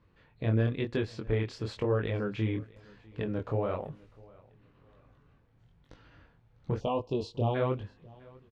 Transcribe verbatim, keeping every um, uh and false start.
and then it dissipates the stored energy in the coil. Without this diode,